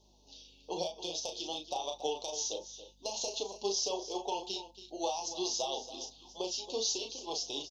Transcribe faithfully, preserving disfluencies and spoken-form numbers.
O Raptor está aqui na oitava colocação. Na sétima posição eu coloquei o As dos Alpes, uma team que eu sempre gostei.